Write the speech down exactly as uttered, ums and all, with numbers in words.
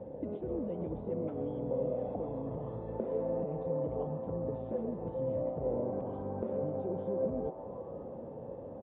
竟然有些迷茫困惑，带着你肮脏的身体走吧，你就是无。